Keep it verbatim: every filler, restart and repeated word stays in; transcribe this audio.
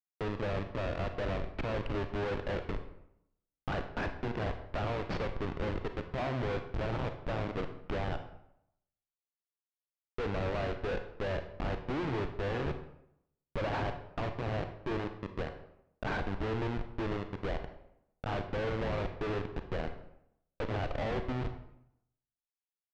is um, uh, that I'm trying to avoid. Uh, I, I think I found something, and the problem was now I found a gap in my life that, that I knew was there, but I had, also had feelings of death. I had women feelings of death. I had marijuana feelings of death. And I had all these